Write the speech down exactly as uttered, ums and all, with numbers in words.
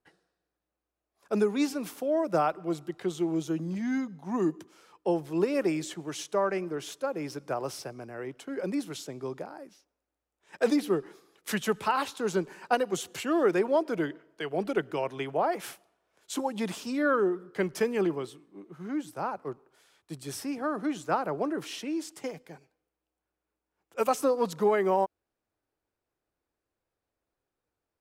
And the reason for that was because there was a new group of ladies who were starting their studies at Dallas Seminary too. And these were single guys. And these were future pastors, and, and it was pure. They wanted a, they wanted a godly wife. So what you'd hear continually was, who's that? Or did you see her? Who's that? I wonder if she's taken. That's not what's going on.